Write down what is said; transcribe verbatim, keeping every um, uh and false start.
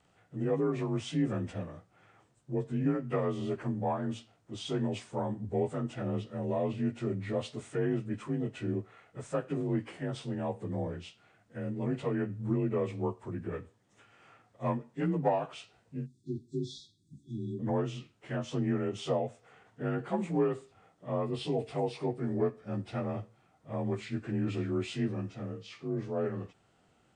and the other is a receive antenna. What the unit does is it combines the signals from both antennas and allows you to adjust the phase between the two, effectively canceling out the noise. And let me tell you, it really does work pretty good. Um, in the box, you get this noise canceling unit itself, and it comes with uh, this little telescoping whip antenna, um, which you can use as your receive antenna. It screws right in.